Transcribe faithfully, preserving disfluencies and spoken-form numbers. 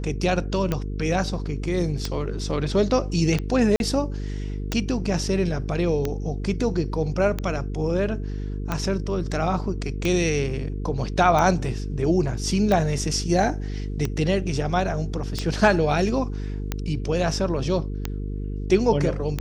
mosquetear todos los pedazos que queden sobre, sobresueltos, y después de eso, ¿qué tengo que hacer en la pared o, o qué tengo que comprar para poder hacer todo el trabajo y que quede como estaba antes, de una, sin la necesidad de tener que llamar a un profesional o algo y poder hacerlo yo? Tengo bueno. que romper